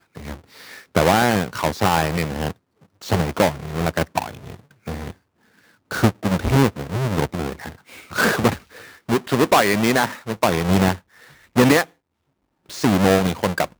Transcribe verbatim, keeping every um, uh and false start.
นะครับแต่ว่าเขาทรายเนี่ยนะฮะสมัยก่อนเวลาแกต่อยเนี่ยนะฮะคือกรุงเทพเนี่ยไม่มีรถเลยนะคือแบบสมมติต่อยอย่างนี้นะมันต่อยอย่างนี้นะอย่างเนี้ยสี่โมงนี่คนกลับ